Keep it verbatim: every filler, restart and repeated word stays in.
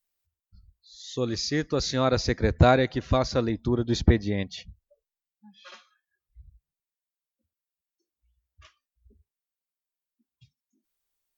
Solicito à senhora secretária que faça a leitura do expediente.